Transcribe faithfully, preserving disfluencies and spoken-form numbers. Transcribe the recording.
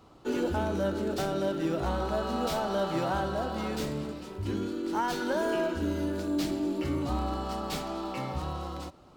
I love you, I love you, I love you, I love you, I love you, I love you.